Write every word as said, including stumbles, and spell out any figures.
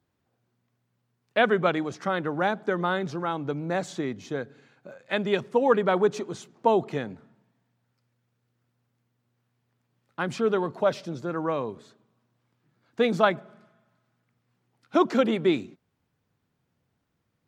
Everybody was trying to wrap their minds around the message uh, and the authority by which it was spoken. I'm sure there were questions that arose. Things like, who could he be?